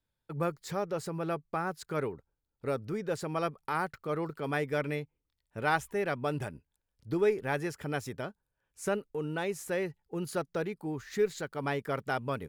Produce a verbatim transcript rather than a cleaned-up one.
लगभग छ दशमलव पाँच करोड र दुई दशमलव आठ करोड कमाइ गर्ने रास्ते र बन्धन दुवै राजेश खन्नासित सन् उन्नाइस सय उनसत्तरीको शीर्ष कमाइकर्ता बन्यो।